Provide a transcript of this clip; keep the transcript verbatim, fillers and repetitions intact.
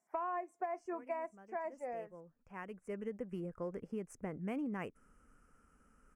Five special According guest treasures. Stable, Tad exhibited the vehicle that he had spent many nights